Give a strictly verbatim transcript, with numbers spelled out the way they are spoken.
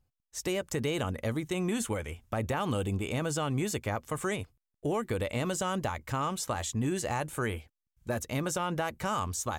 Stay up to date on everything newsworthy by downloading the Amazon Music app for free or go to amazon.com slash news ad free. That's amazon.com slash